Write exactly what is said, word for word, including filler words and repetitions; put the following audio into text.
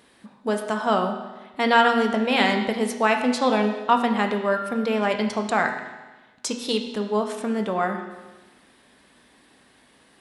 was the hoe, and not only the man, but his wife and children often had to work from daylight until dark to keep the wolf from the door.